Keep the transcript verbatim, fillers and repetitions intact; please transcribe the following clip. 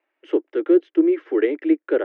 सोंपतकच तुमी फुडें क्लिक करात.